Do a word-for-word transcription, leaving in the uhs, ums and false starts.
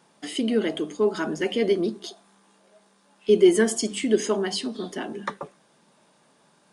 Figurait aux programmes académiques et des instituts de formation comptable.